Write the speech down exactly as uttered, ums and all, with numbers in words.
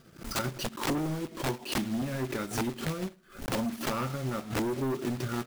Artikoloj por kemiaj gazetoj, bonfara laboro inter